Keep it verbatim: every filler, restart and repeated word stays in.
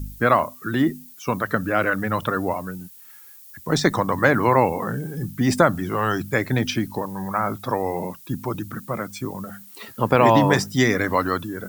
però lì sono da cambiare almeno tre uomini. E poi secondo me loro in pista hanno bisogno di tecnici con un altro tipo di preparazione, no, però, e di mestiere, voglio dire.